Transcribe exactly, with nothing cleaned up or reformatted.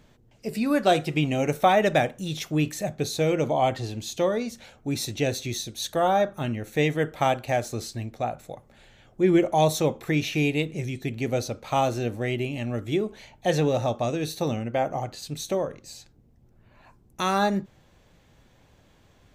If you would like to be notified about each week's episode of Autism Stories, we suggest you subscribe on your favorite podcast listening platform. We would also appreciate it if you could give us a positive rating and review, as it will help others to learn about autism stories. On